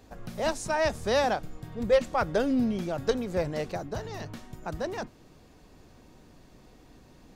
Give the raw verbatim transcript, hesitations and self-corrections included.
Essa é fera. Um beijo pra Dani, a Dani Werneck. A Dani é... A Dani é...